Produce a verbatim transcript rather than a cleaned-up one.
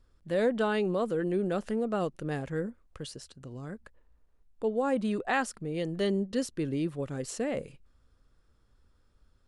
"Their dying mother knew nothing about the matter," persisted the Lark. "But why do you ask me and then disbelieve what I say?"